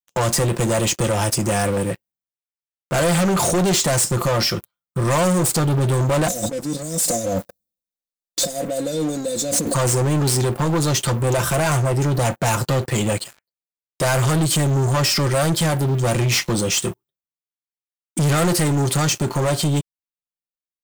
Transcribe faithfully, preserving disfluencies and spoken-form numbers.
قاتل پدرش به راحتی در بره. برای همین خودش دست به کار شد. راه افتاد و به دنبال احمدی رفت عراق. کربلای و نجف و کاظمین رو زیر پا گذاشت تا بالاخره احمدی رو در بغداد پیدا کرد. در حالی که موهاش رو رنگ کرده بود و ریش گذاشته بود. ایران تیمورتاش به کمک یک